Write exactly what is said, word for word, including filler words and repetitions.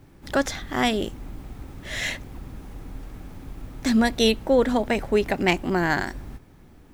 ก็ใช่แต่เมื่อกี้กูโทรไปคุยกับแม็กมา